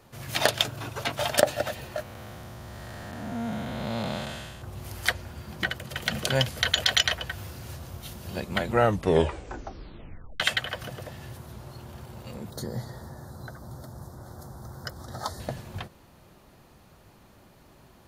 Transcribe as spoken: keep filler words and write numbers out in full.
Okay. Like my grandpa. Okay.